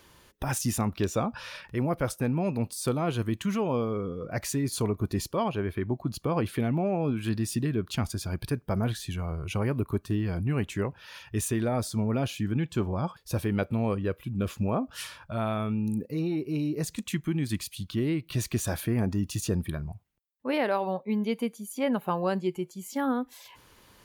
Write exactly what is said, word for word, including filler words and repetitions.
pas si simple que ça. Et moi, personnellement, dans cela, j'avais toujours euh, axé sur le côté sport. J'avais fait beaucoup de sport et finalement, j'ai décidé de, tiens, ça serait peut-être pas mal si je, je regarde le côté euh, nourriture. Et c'est là, à ce moment-là, je suis venu te voir. Ça fait maintenant, euh, il y a plus de neuf mois. Euh, et, et est-ce que tu peux nous expliquer qu'est-ce que ça fait un diététicien finalement? Oui, alors bon, une diététicienne, enfin, ou un diététicien, hein,